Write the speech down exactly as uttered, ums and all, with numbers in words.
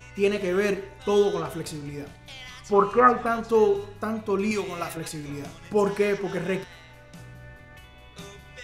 tiene que ver todo con la flexibilidad. ¿Por qué hay tanto, tanto lío con la flexibilidad? ¿Por qué? Porque requiere